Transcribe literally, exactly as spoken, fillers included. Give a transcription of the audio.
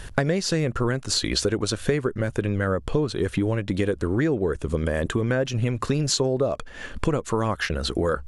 I may say in parentheses that it was a favorite method in Mariposa if you wanted to get at the real worth of a man, to imagine him clean sold up, put up for auction as it were.